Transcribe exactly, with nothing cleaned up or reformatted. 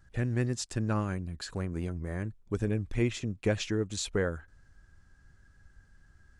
Ten minutes to nine, exclaimed the young man, with an impatient gesture of despair.